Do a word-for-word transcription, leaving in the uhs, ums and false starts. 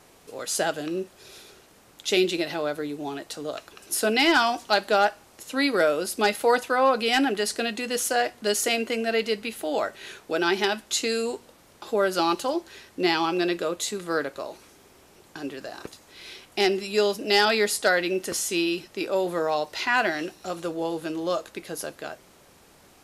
or seven, changing it however you want it to look. So now I've got three rows. My fourth row, again, I'm just going to do this, uh, the same thing that I did before. When I have two horizontal, now I'm going to go to vertical under that. And you'll now you're starting to see the overall pattern of the woven look because I've got